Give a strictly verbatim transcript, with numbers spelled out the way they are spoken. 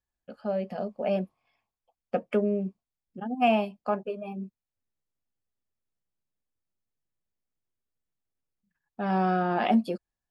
được hơi thở của em. Tập trung lắng nghe con tim em. À, em chịu